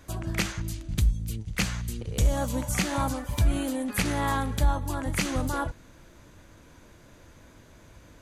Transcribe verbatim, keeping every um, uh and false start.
Every time I'm feeling down, God wanted to in my